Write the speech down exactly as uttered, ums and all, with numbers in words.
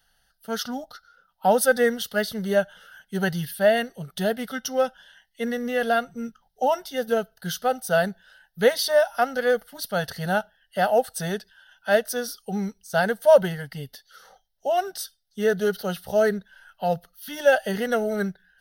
verschlug. Außerdem sprechen wir über die Fan- und Derbykultur in den Niederlanden und ihr dürft gespannt sein, welche andere Fußballtrainer er aufzählt, als es um seine Vorbilder geht. Und ihr dürft euch freuen auf viele Erinnerungen